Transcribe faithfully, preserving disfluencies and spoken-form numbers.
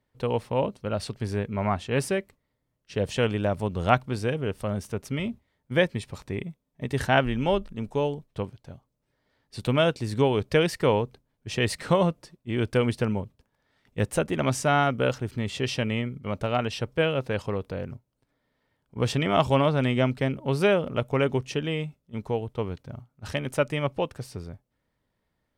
יותר הופעות, ולעשות מזה ממש עסק, שאפשר לי לעבוד רק בזה ולפרנס את עצמי ואת משפחתי, הייתי חייב ללמוד למכור טוב יותר. זאת אומרת, לסגור יותר עסקאות, ושהעסקאות יהיו יותר משתלמות. יצאתי למסע בערך לפני שש שנים, במטרה לשפר את היכולות האלו. ובשנים האחרונות אני גם כן עוזר לקולגות שלי למכור טוב יותר. לכן יצאתי עם הפודקאסט הזה.